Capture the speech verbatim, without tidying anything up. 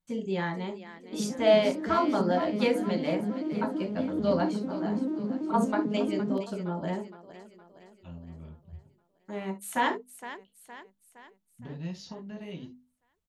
Sildi yani. İşte kalmalı, gezmeli, Akyaka'da dolaşmalı, Azmak Nehri'nde oturmalı. Anladım. Evet, sen? Ben en son nereye gittim?